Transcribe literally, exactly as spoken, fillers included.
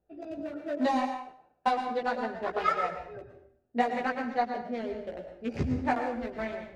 No, oh, you're not going to jump on the ground. No, you're not going to jump on Terry either. You can go in the ring.